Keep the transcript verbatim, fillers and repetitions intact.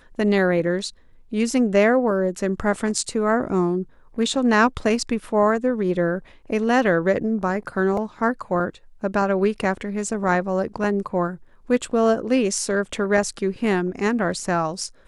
The narrators, using their words in preference to our own, we shall now place before the reader a letter written by Colonel Harcourt about a week after his arrival at Glencore, which will at least serve to rescue him and ourselves